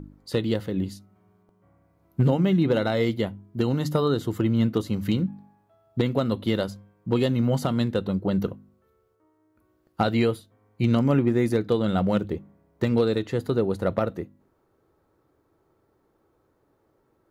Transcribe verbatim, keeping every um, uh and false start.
sería feliz. ¿No me librará ella de un estado de sufrimiento sin fin? Ven cuando quieras, voy animosamente a tu encuentro. Adiós, y no me olvidéis del todo en la muerte. Tengo derecho a esto de vuestra parte.